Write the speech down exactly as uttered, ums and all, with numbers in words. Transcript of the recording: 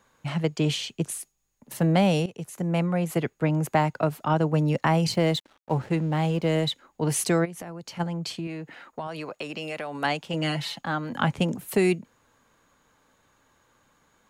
have a dish, it's for me, it's the memories that it brings back of either when you ate it or who made it or the stories they were telling to you while you were eating it or making it. Um, I think food